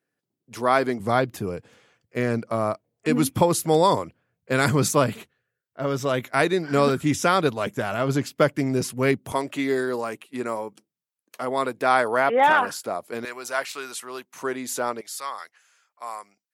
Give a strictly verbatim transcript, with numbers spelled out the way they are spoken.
driving vibe to it. And uh, it mm-hmm. was Post Malone. And I was like, I was like, I didn't know that he sounded like that. I was expecting this way punkier, like, you know, I Want to Die rap yeah. kind of stuff. And it was actually this really pretty sounding song. Um,